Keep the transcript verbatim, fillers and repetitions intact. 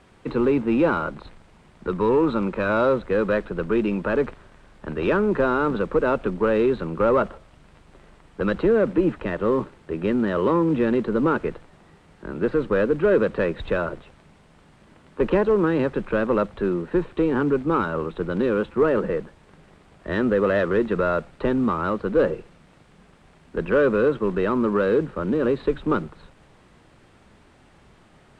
to leave the yards. The bulls and cows go back to the breeding paddock, and the young calves are put out to graze and grow up. The mature beef cattle begin their long journey to the market, and this is where the drover takes charge. The cattle may have to travel up to fifteen hundred miles to the nearest railhead, and they will average about ten miles a day. The drovers will be on the road for nearly six months.